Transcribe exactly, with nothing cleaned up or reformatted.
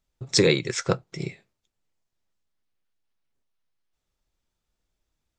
どっちがいいですかっていう。